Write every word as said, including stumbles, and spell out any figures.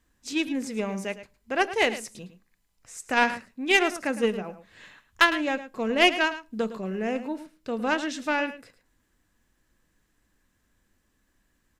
Dziwny związek, braterski. Stach nie rozkazywał, ale jak kolega do kolegów, towarzysz walk,